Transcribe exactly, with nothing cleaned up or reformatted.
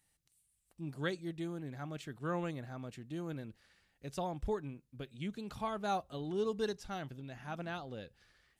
great you're doing and how much you're growing and how much you're doing, and it's all important, but you can carve out a little bit of time for them to have an outlet.